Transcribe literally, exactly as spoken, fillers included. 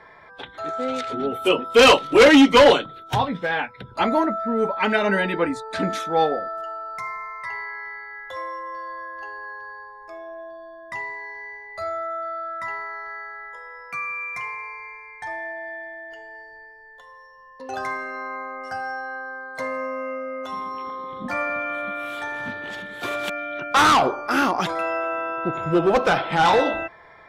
Phil, Phil, where are you going? I'll be back. I'm going to prove I'm not under anybody's control. Ow! Ow! I... What the hell?